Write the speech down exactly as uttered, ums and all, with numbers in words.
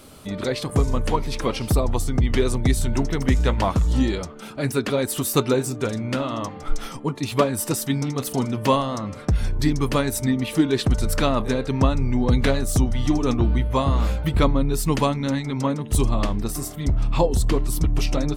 Reicht auch, wenn man freundlich quatscht im Star Wars Universum, gehst du den dunklen Weg der Macht. Yeah, ein Reiz flüstert leise deinen Namen. Und ich weiß, dass wir niemals Freunde waren. Den Beweis nehme ich vielleicht mit ins Grab. Der alte Mann, nur ein Geist, so wie Yoda und Obi-Wan. Wie kann man es nur wagen, eine eigene Meinung zu haben? Das ist wie im Haus Gottes mit Besteine